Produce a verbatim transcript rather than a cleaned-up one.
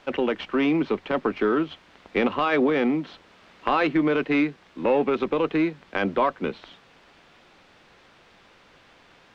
extremes of temperatures, in high winds, high humidity, low visibility, and darkness.